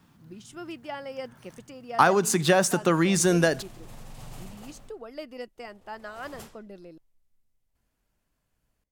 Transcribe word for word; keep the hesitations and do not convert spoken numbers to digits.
ವಿಶ್ವವಿದ್ಯಾಲಯದ cafeteria I would suggest that the reason that ಇಷ್ಟು ಒಳ್ಳೆದಿರುತ್ತೆ ಅಂತ ನಾನು ಅನ್ಕೊಂಡಿರಲಿಲ್ಲ.